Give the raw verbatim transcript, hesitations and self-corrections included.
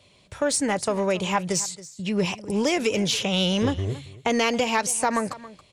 person that's overweight have this, you ha- live in shame, mm-hmm. and then to have someone